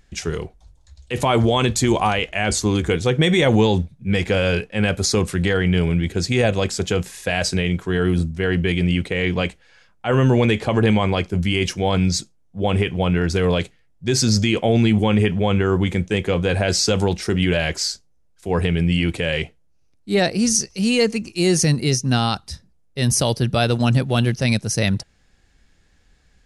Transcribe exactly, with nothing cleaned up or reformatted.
true. If I wanted to, I absolutely could. It's like, maybe I will make a an episode for Gary Newman, because he had like such a fascinating career. He was very big in the U K. Like, I remember when they covered him on like the V H one's One Hit Wonders, they were like, this is the only one hit wonder we can think of that has several tribute acts for him in the U K. Yeah, he's he I think is and is not insulted by the one hit wonder thing at the same time.